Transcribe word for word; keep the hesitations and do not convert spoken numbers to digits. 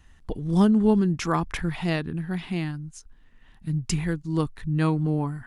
But one woman dropped her head in her hands and dared look no more.